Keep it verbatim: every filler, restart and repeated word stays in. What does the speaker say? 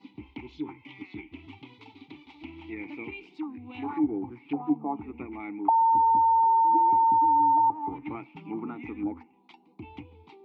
Pursuit. Pursuit. Yeah, so we'll keep over. Just be cautious of that line move. But moving on to the next.